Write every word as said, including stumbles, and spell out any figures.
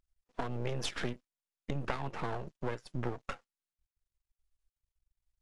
on Main Street in downtown Westbrook.